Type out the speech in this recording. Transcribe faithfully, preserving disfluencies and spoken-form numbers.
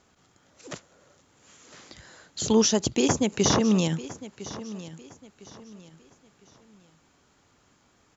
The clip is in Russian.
слушать песня пиши мне